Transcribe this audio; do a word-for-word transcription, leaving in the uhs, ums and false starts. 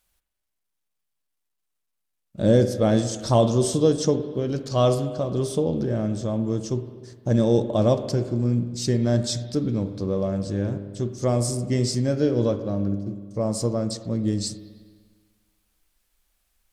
Evet, bence şu kadrosu da çok böyle tarz bir kadrosu oldu yani şu an böyle çok hani o Arap takımın şeyinden çıktı bir noktada bence ya. Çok Fransız gençliğine de odaklandı. Bir tık Fransa'dan çıkma gençlik.